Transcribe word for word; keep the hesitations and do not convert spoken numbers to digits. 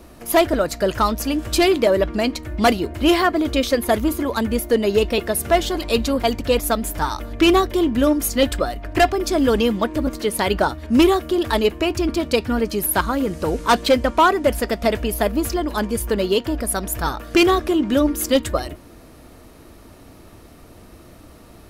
Psychological counselling, child development మరియు rehabilitation సర్వీసులు అందిస్తున్న ఏకైక స్పెషల్ ఎడ్యు హెల్త్ కేర్ సంస్థ పినాకిల్ బ్లూమ్స్ నెట్వర్క్. ప్రపంచంలోనే మొట్టమొదటిసారిగా మిరాకిల్ అనే పేటెంటెడ్ టెక్నాలజీ సహాయంతో అత్యంత పారదర్శక థెరపీ సర్వీసులను అందిస్తున్న ఏకైక సంస్థ పినాకిల్ బ్లూమ్స్ నెట్వర్క్.